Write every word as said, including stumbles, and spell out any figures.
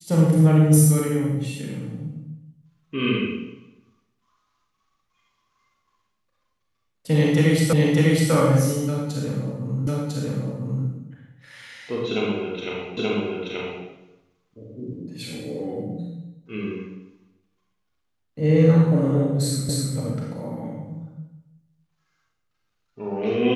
下の隣に座るようにしてるの？うん。寝てる人、寝てる人は別にどっちでも、どっちでも、どっちでも、どっちでも、どっちでも、どっちでも。でしょう。うん。えー、なんかもうすぐすぐ食べたか。うー